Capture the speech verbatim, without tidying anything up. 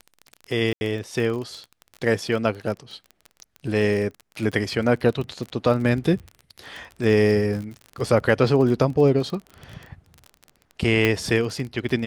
eh, Zeus traiciona a Kratos. Le, le traiciona a Kratos to- totalmente. Le- o sea, Kratos se volvió tan poderoso que Zeus sintió que tenía